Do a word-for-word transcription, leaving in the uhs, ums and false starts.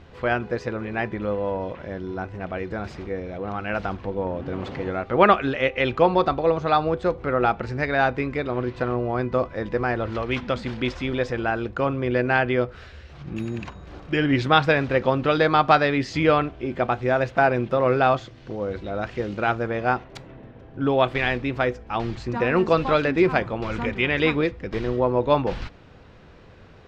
Fue antes el Omni Knight y luego el Lancing Apparition, así que de alguna manera tampoco tenemos que llorar. Pero bueno, el, el combo tampoco lo hemos hablado mucho, pero la presencia que le da Tinker, lo hemos dicho en algún momento, el tema de los lobitos invisibles, el halcón milenario del Beastmaster, entre control de mapa, de visión y capacidad de estar en todos los lados, pues la verdad es que el draft de Vega, luego al final en teamfights, aun sin tener un control de teamfight como el que tiene Liquid, que tiene un wombo combo